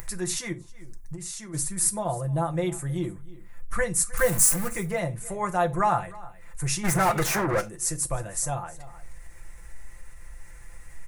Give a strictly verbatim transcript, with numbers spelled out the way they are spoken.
to the shoe. This shoe is too small and not made for you. Prince, prince, look again for thy bride, for she's not the true one that sits by thy side.